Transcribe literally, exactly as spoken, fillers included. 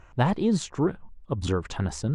"That is true," observed Tennyson.